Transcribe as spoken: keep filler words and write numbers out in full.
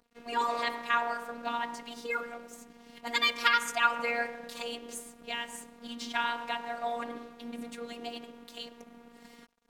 We all have power from God to be heroes. And then I passed out their capes. Yes, each child got their own individually made cape.